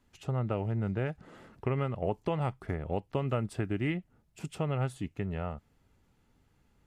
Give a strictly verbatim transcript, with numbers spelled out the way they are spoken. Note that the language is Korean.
추천한다고 했는데 그러면 어떤 학회, 어떤 단체들이 추천을 할 수 있겠냐.